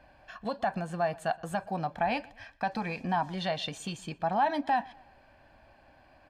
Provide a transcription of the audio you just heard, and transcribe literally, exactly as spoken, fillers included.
Вот так называется законопроект, который на ближайшей сессии парламента